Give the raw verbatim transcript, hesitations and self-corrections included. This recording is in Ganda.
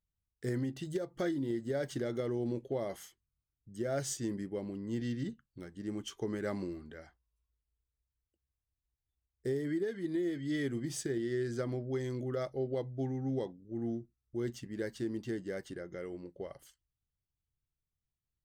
Emiti gya payini egya kiragala omukwafu gyasimbibwa mu nnyiriri nga giri mu kikomera munda. Ebire bina ebyeru biseeyeeza mu bwengula obwa bbululu waggulu w'ekibira ky'emiti egya kiragala omukwafu.